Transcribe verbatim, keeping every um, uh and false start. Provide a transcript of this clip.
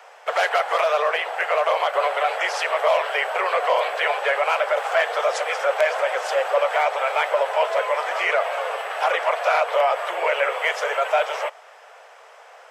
Ecco ancora dall'Olimpico la Roma con un grandissimo gol di Bruno Conti, un diagonale perfetto da sinistra a destra che si è collocato nell'angolo opposto al quello di tiro, ha riportato a due le lunghezze di vantaggio sul